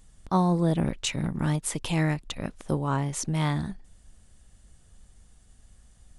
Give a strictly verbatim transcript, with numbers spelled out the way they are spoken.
All literature writes a character of the wise man.